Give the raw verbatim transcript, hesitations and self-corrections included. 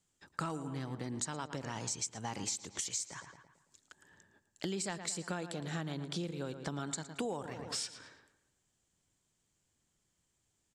kauneuden salaperäisistä väristyksistä. Lisäksi kaiken hänen kirjoittamansa tuoreus